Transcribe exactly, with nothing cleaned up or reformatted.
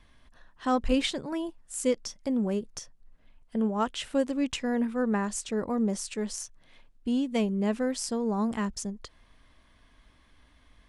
How patiently sit and wait, and watch for the return of her master or mistress, be they never so long absent.